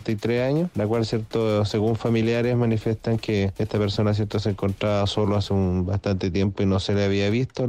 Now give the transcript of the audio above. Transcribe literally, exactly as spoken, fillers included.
y tres años, la cual, cierto, según familiares manifiestan que esta persona, cierto, se encontraba solo hace un bastante tiempo y no se le había visto.